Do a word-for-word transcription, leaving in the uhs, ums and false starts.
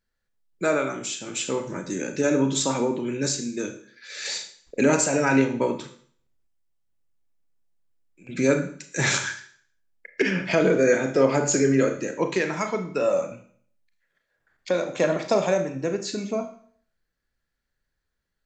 لا لا لا، مش مش هروح مع دي دي. انا برضه صح، برضه من الناس اللي اللي الواحد زعلان عليهم برضه. بجد. حلو ده، حتى لو حادثه جميله قدام. اوكي انا هاخد فعلا. اوكي انا محتار حاليا من دافيد سيلفا